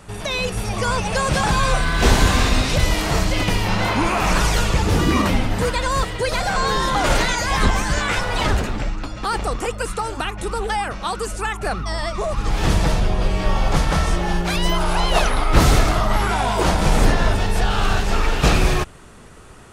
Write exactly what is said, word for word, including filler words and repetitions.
Face, go, go, go! Otto, take the stone back to the lair. I'll distract them. Uh...